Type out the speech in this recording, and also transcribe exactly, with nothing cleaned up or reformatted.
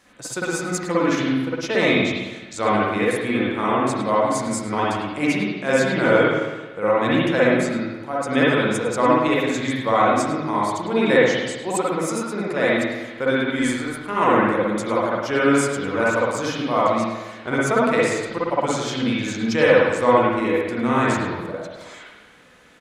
A Citizens Coalition for Change. ZANU P F's been in power in Zimbabwe since nineteen eighty. As you know, there are many claims and quite some evidence that ZANU P F has used violence in the past to win elections. Also consistent claims that it abuses its power in government to lock up journalists, to harass opposition parties, and in some cases put opposition leaders in jail. ZANU P F denies all of that.